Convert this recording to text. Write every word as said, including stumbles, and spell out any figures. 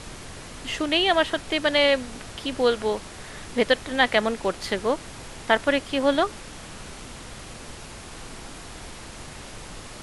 শুনেই আমার সত্যি মানে কি বলবো, ভেতরটা না কেমন করছে গো। তারপরে কি হলো?